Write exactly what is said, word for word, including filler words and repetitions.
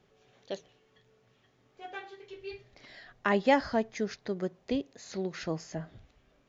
а я хочу чтобы ты слушался